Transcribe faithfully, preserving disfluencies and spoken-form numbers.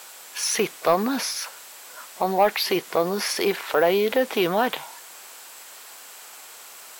sittende. Han ble sittende i flere timer.